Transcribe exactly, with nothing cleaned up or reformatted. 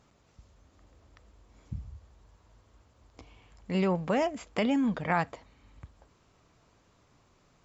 любэ сталинград